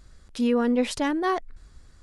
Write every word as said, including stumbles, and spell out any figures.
Do you understand that?